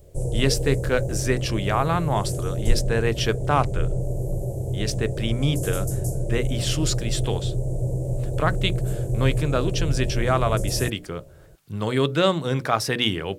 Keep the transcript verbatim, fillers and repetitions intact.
este că zeciuiala noastră este receptată, este primită de Iisus Hristos. Practic, noi când aducem zeciuiala la biserică, noi o dăm în caserie, o